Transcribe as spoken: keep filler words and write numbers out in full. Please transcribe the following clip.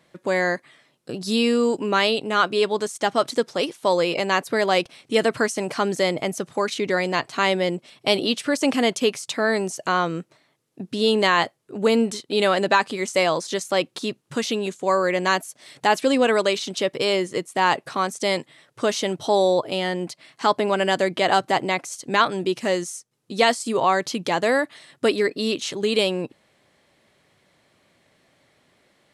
where you might not be able to step up to the plate fully. And that's where like the other person comes in and supports you during that time. And and each person kind of takes turns um, being that wind, you know, in the back of your sails, just like keep pushing you forward. And that's that's really what a relationship is. It's that constant push and pull and helping one another get up that next mountain, because yes, you are together, but you're each leading